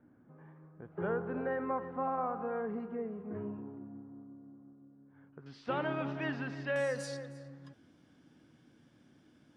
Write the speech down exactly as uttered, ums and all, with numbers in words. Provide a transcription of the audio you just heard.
The third, the name my father, he gave me. But the son of a physicist.